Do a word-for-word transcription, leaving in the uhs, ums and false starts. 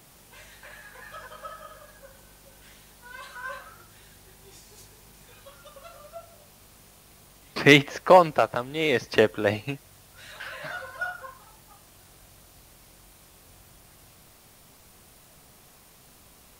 Wyjdź z kąta, tam nie jest cieplej.